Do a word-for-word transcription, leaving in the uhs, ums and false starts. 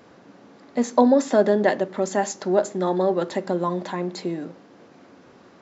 it's almost certain that the process towards normal will take a long time too